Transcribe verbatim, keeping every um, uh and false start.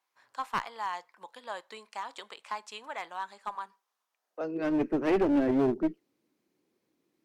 Có phải là một cái lời tuyên cáo chuẩn bị khai chiến với Đài Loan hay không anh? Vâng, người ta thấy rằng là dù cái